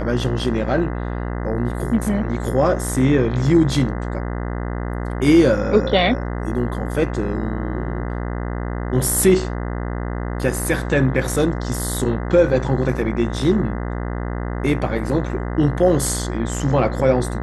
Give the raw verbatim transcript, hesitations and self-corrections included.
la magie en général, on y croit, mm-hmm. on y croit, c'est euh, lié au djinn en tout cas. Et, euh, okay. et donc en fait, on, on sait qu'il y a certaines personnes qui sont, peuvent être en contact avec des djinns, et par exemple, on pense, et souvent la croyance de